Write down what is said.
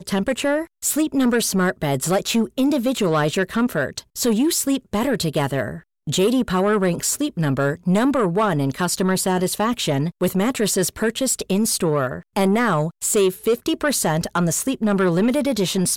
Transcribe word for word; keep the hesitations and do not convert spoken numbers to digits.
temperature? Sleep Number smart beds let you individualize your comfort, so you sleep better together. J D Power ranks Sleep Number number one in customer satisfaction with mattresses purchased in-store. And now, save fifty percent on the Sleep Number limited edition